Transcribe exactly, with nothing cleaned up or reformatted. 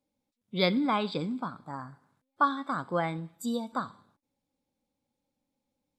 人来人往的八大关街道。